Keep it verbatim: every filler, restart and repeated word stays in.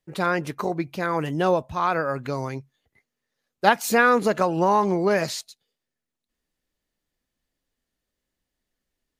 time Jacoby Cowan and Noah Potter are going. That sounds like a long list.